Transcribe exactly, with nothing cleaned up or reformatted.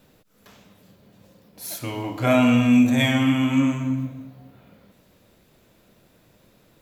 സുഗന്ധിം